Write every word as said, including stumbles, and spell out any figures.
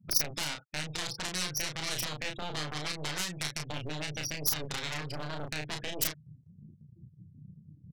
beserta entre els premiats apareix el títol del Valent de l'any, que aquest dos mil vint-i-cinc s'entregarà al jugador Pepe Penja.